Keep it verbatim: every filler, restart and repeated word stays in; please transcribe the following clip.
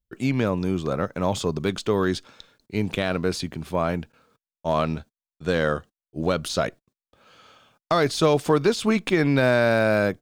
email newsletter, and also the big stories in cannabis you can find on their website. All right, so for this week in uh,